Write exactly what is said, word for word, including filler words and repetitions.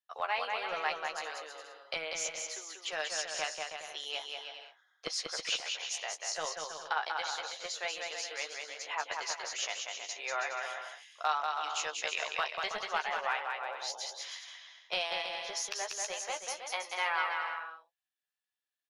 what I really like to do is to just get the description instead. So uh, in, this, in this way, you just really need to have a description into your um, YouTube video. But this is what I like most. And just let's save it. And now